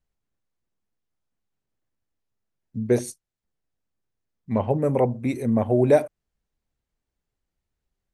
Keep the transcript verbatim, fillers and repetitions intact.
بس ما هم مربي، ما هو لا.